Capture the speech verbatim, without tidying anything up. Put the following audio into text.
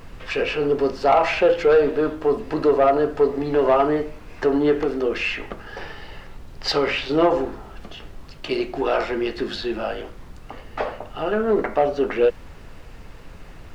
Przeszedł, no bo zawsze człowiek był podbudowany, podminowany tą niepewnością. Coś znowu, kiedy kucharze mnie tu wzywają. Ale no, bardzo grzeczny.